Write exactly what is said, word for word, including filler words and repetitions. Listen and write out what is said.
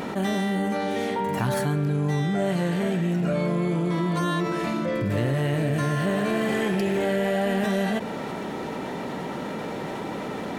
תחנוננו